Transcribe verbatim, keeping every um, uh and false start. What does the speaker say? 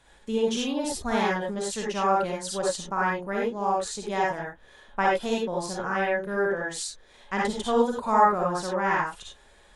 The ingenious plan of Mister Joggins was to bind great logs together by cables and iron girders, and to tow the cargo as a raft.